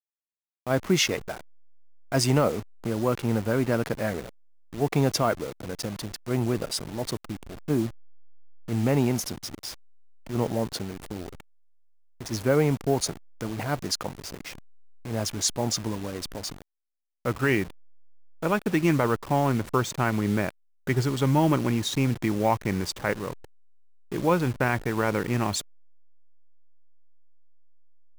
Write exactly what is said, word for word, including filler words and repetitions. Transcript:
I appreciate that. As you know, we are working in a very delicate area, walking a tightrope and attempting to bring with us a lot of people who, in many instances, do not want to move forward. It is very important that we have this conversation in as responsible a way as possible. Agreed. I'd like to begin by recalling the first time we met, because it was a moment when you seemed to be walking this tightrope. It was, in fact, a rather inauspicious